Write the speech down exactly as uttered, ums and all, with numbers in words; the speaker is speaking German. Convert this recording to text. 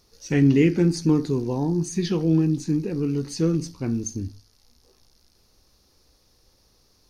Sein Lebensmotto war: Sicherungen sind Evolutionsbremsen.